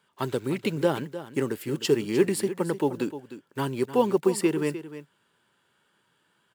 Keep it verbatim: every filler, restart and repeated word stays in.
அந்த மீட்டிங் தான் என்னோட ஃபியூச்சரையே டிசைட் பண்ண போகுது. நான் எப்போ அங்க போய் சேருவேன்?